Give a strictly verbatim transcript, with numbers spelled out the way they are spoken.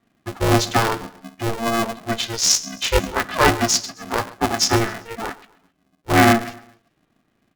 the Polestar in the world, which is cheap like kindness to the Rock Women's Center in New York.